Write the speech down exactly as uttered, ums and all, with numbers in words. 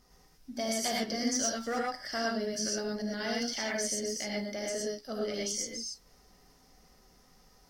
There's evidence of rock carvings along the Nile terraces and the desert oases.